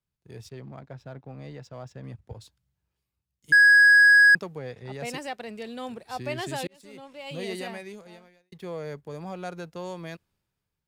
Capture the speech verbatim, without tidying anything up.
Yo decía, yo me voy a casar con ella, esa va a ser mi esposa. Y pues ella apenas se, se aprendió el nombre, sí, apenas sí, sabía sí, su sí. nombre ahí. No, y ella sea, me dijo, ella me había dicho, eh, podemos hablar de todo menos